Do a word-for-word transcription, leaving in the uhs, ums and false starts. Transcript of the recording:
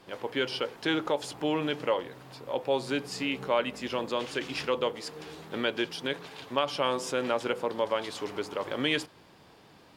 Po pierwsze, tylko wspólny projekt opozycji, koalicji rządzącej i środowisk medycznych ma szansę na zreformowanie służby zdrowia. My jest